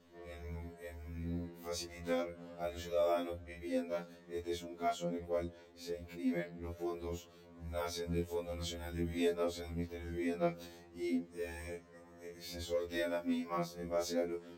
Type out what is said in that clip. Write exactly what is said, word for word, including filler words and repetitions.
facilitar al ciudadano vivienda. Este es un caso en el cual se inscriben los fondos, nacen del Fondo Nacional de Vivienda, o sea, del Ministerio de Vivienda, y eh, se sortean las mismas en base a, lo,